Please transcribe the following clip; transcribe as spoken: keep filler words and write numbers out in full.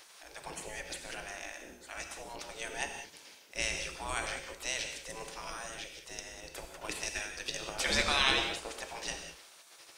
de continuer parce que j'avais, j'avais tout entre guillemets. Et du coup, euh, j'ai quitté, j'ai quitté mon travail, j'ai quitté tout pour essayer de, de vivre. Tu faisais quoi dans la vie? J'étais pompier.